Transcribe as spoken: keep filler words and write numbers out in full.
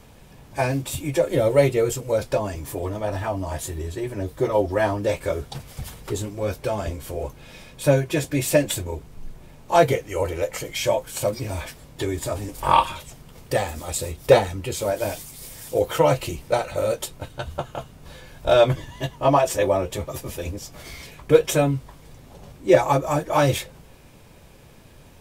And you don't, you know, a radio isn't worth dying for, no matter how nice it is. Even a good old round Echo isn't worth dying for. So just be sensible. I get the odd electric shock, so you know, doing something. Ah, damn! I say, damn, just like that, or crikey, that hurt. um, I might say one or two other things, but um, yeah, I, I, I